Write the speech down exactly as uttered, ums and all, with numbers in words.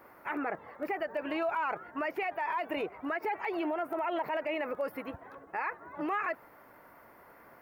أحمر، مشيت الدبليو آر، مشيت أدري، مشيت أي منظمة الله خلقها هنا في كوست دي، ها؟ ما